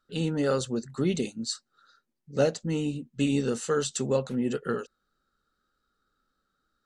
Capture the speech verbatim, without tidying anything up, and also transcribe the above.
emails with greetings, let me be the first to welcome you to Earth.